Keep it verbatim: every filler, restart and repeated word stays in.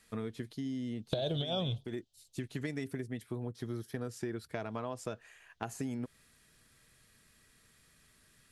Mano, eu tive que, tive Sério que vender, mesmo? infeli- tive que vender, infelizmente, por motivos financeiros, cara. Mas, nossa, assim,